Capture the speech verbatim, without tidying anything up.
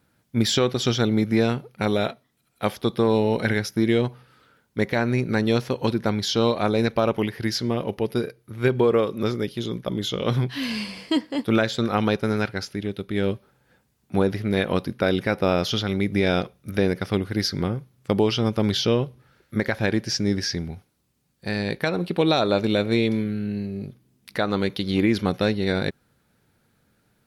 Μισώ τα social media, αλλά αυτό το εργαστήριο με κάνει να νιώθω ότι τα μισώ, αλλά είναι πάρα πολύ χρήσιμα, οπότε δεν μπορώ να συνεχίσω να τα μισώ. Τουλάχιστον άμα ήταν ένα εργαστήριο το οποίο μου έδειχνε ότι τα υλικά τα social media δεν είναι καθόλου χρήσιμα, θα μπορούσα να τα μισώ με καθαρή τη συνείδησή μου. Ε, κάναμε και πολλά άλλα, δηλαδή μ, κάναμε και γυρίσματα για